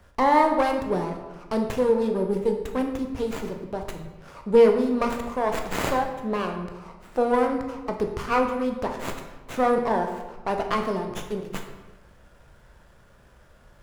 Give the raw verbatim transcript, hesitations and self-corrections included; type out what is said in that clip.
All went well until we were within twenty paces of the button, where we must cross a soft mound formed of the powdery dust thrown off by the avalanche in it.